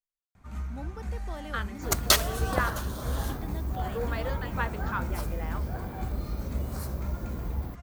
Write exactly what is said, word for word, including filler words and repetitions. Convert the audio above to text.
മുമ്പത്തെ പോലെอ่านหนังสือวันนี้หรือยังรู้ไหมเรื่องนั้นกลายเป็นข่าวใหญ่ไปแล้ว